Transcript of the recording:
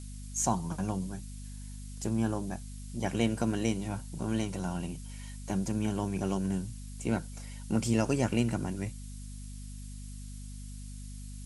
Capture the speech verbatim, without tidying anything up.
สองอารมณ์ไว้จะมีอารมณ์แบบอยากเล่นก็มาเล่นใช่ป่ะก็มาเล่นกับเราอะไรเงี้ยแต่มันจะมีอารมณ์อีกอารมณ์นึงที่แบบบางทีเราก็อยากเล่นกับมันเว้ย